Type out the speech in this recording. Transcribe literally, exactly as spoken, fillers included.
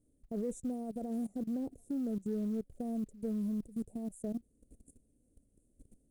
I wish now that I had not humoured you in your plan to bring him to the castle.